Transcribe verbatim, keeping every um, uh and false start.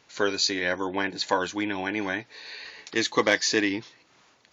furthest he ever went, as far as we know anyway, is Quebec City.